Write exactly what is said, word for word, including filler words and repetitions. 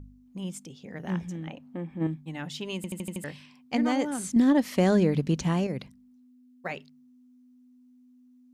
needs to hear that mm-hmm. tonight. Mm-hmm. You know, she needs to hear. And that it's not a failure to be tired. Right.